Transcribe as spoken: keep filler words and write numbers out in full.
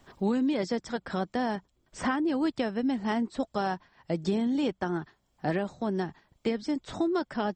Wemi Jachakata, Sani Wika Vimelan Soka, Genli Tang, Rahona, Debzin Tsoma Ka